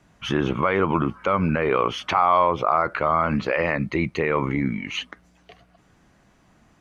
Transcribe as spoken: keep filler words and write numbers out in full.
is available to thumbnails, tiles, icons, and detail views.